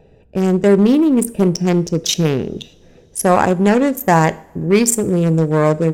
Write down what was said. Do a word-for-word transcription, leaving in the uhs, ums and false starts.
and their meanings can tend to change. So I've noticed that recently in the world,